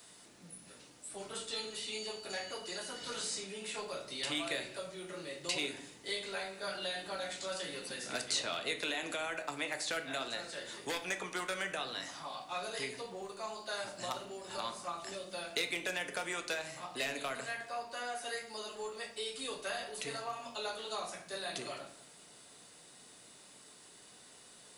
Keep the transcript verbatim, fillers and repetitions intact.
Photostat machine जब connect होती है ना सर तो रिसीविंग शो करती है ठीक है कंप्यूटर में दो एक लाइन का लैन कार्ड एक्स्ट्रा चाहिए होता है। अच्छा एक लैन कार्ड हमें एक्स्ट्रा डालना है वो अपने कंप्यूटर में डालना है। हाँ, अगर एक तो बोर्ड का होता है मदरबोर्ड का साथ में होता है एक इंटरनेट का भी होता है लैन कार्ड इंटरनेट का होता है सर एक मदरबोर्ड में एक ही होता है उसके अलावा हम अलग लगा सकते हैं लैन कार्ड।